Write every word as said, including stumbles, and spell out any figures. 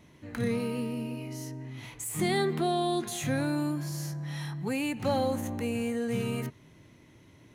Breeze, simple truths we both believe.